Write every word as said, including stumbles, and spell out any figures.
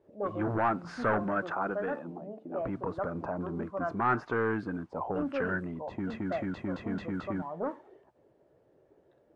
you want so much out of it, and like, you know, people spend time to make these monsters, and it's a whole journey to to to to to to to